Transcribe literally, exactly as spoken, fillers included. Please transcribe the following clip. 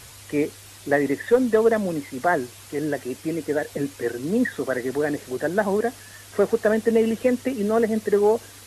que la Dirección de Obra Municipal, que es la que tiene que dar el permiso para que puedan ejecutar las obras, fue justamente negligente y no les entregó